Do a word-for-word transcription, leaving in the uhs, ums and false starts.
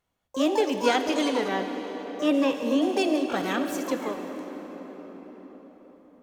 എന്റെ വിദ്യാർത്ഥികളിൽ ഒരാൾ എന്നെ ലിങ്ക്ഡ്ഇനിൽ പരാമർശിച്ചപ്പോൾ